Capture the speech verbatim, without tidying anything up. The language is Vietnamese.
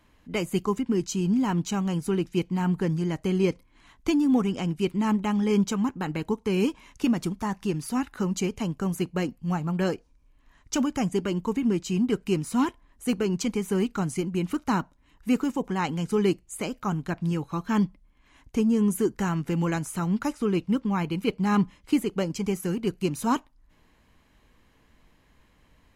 Đại dịch cô vít mười chín làm cho ngành du lịch Việt Nam gần như là tê liệt. Thế nhưng một hình ảnh Việt Nam đang lên trong mắt bạn bè quốc tế khi mà chúng ta kiểm soát khống chế thành công dịch bệnh ngoài mong đợi. Trong bối cảnh dịch bệnh cô vít mười chín được kiểm soát, dịch bệnh trên thế giới còn diễn biến phức tạp, việc khôi phục lại ngành du lịch sẽ còn gặp nhiều khó khăn. Thế nhưng dự cảm về một làn sóng khách du lịch nước ngoài đến Việt Nam khi dịch bệnh trên thế giới được kiểm soát